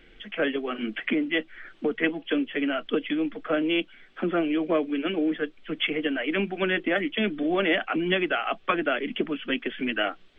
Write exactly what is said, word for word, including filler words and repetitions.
지켜하려고 하는, 특히 이제 뭐 대북 정책이나 또 지금 북한이 항상 요구하고 있는 오이사 조치 해제나 이런 부분에 대한 일종의 무언의 압력이다, 압박이다 이렇게 볼 수가 있겠습니다.